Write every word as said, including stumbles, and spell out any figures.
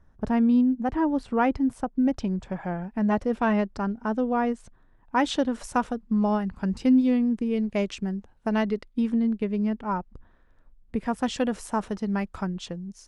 but I mean that I was right in submitting to her, and that if I had done otherwise, I should have suffered more in continuing the engagement than I did even in giving it up, because I should have suffered in my conscience.